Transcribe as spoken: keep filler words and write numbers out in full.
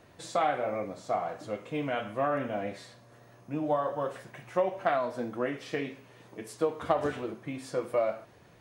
Side out on the side, so it came out very nice. New artwork. The control panel is in great shape. It's still covered with a piece of uh,